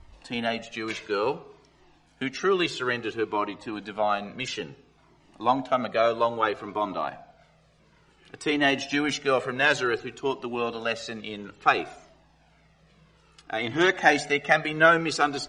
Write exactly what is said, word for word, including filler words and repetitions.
teenage Jewish girl who truly surrendered her body to a divine mission a long time ago, a long way from Bondi. A teenage Jewish girl from Nazareth who taught the world a lesson in faith. Uh, in her case, there can be no misunderstanding